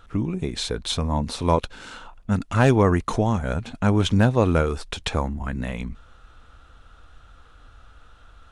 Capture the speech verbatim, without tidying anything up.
Truly, said Sir Launcelot, an I were required, I was never loath to tell my name.